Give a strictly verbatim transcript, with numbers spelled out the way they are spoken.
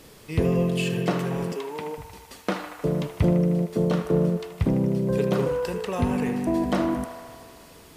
Io ho cercato per contemplare